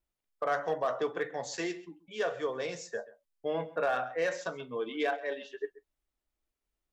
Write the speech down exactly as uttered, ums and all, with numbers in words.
para combater o preconceito e a violência contra essa minoria L G B T.